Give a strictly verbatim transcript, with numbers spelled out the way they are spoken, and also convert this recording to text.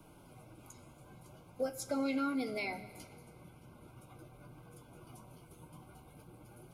What's going on in there?